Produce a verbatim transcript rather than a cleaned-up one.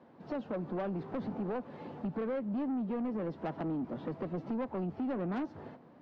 su habitual dispositivo y prevé diez millones de desplazamientos. Este festivo coincide además